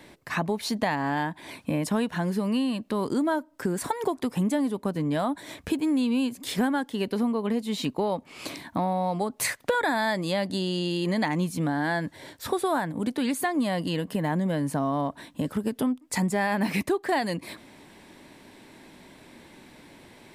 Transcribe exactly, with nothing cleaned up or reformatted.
가봅시다. 예, 저희 방송이 또 음악 그 선곡도 굉장히 좋거든요. 피디님이 기가 막히게 또 선곡을 해주시고, 어, 뭐 특별한 이야기는 아니지만 소소한 우리 또 일상 이야기 이렇게 나누면서 예, 그렇게 좀 잔잔하게 토크하는